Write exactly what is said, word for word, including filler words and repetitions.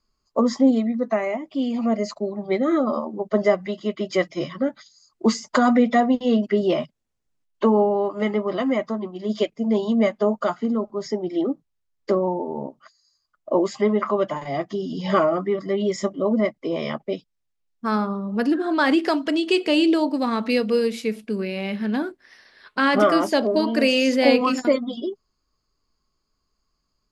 और उसने ये भी बताया कि हमारे स्कूल में ना वो पंजाबी के टीचर थे, है ना, उसका बेटा भी यहीं पे ही है। तो मैंने बोला मैं तो नहीं मिली, कहती नहीं मैं तो काफी लोगों से मिली हूँ। तो उसने मेरे को बताया कि हाँ भी मतलब ये सब लोग रहते हैं यहाँ पे। हाँ, मतलब हमारी कंपनी के कई लोग वहां पे अब शिफ्ट हुए हैं, है ना। आजकल हाँ सबको स्कूल क्रेज है कि स्कूल से हम। भी